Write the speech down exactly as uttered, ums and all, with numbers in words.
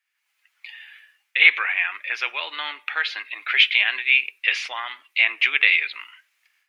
Abraham is a well-known person in Christianity, Islam, and Judaism.